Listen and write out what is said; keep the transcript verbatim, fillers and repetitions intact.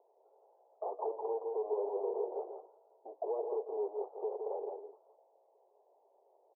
Ha compuesto nueve novelas y cuatro piezas teatrales.